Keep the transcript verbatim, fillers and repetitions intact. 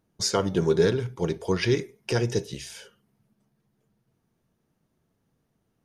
ont servi de modèle pour les projets caritatifs.